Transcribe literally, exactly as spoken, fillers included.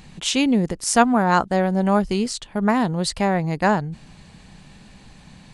She knew that somewhere out there in the northeast her man was carrying a gun.